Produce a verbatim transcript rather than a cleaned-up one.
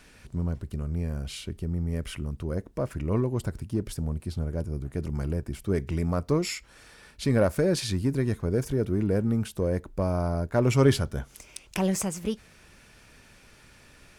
Τμήμα Επικοινωνίας και ΜΜΕ του ΕΚΠΑ, φιλόλογος, τακτική επιστημονική συνεργάτητα του Κέντρου Μελέτης του Εγκλήματος, συγγραφέας, εισηγήτρια και εκπαιδεύτρια του e-learning στο ΕΚΠΑ. Καλώς ορίσατε. Καλώς σας βρήκα.